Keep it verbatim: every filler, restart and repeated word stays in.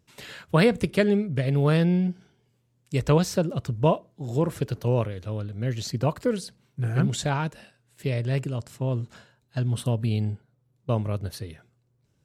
وهي بتتكلم بعنوان يتوسل أطباء غرفة الطوارئ اللي هو الإمرجنسي دكتورز نعم. المساعدة في علاج الأطفال المصابين بأمراض نفسية.